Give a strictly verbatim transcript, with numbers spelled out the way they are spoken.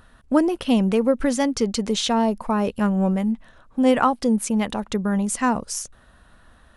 When they came, they were presented to the shy, quiet young woman whom they had often seen at Doctor Burney's house.